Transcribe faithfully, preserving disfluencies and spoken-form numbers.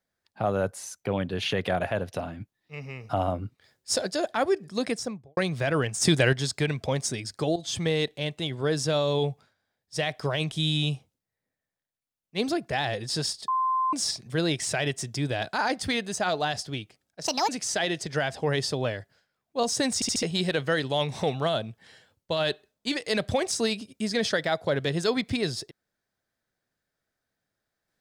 how that's going to shake out ahead of time. Mm-hmm. Um, so I would look at some boring veterans too that are just good in points leagues. Goldschmidt, Anthony Rizzo, Zach Greinke, names like that. It's just really excited to do that. I, I tweeted this out last week. I said no one's excited to draft Jorge Soler. Well, since he, he hit a very long home run, but even in a points league, he's going to strike out quite a bit. His O B P is